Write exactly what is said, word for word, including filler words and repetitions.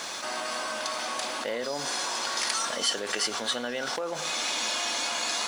Pero ahí se ve que sí funciona bien el juego.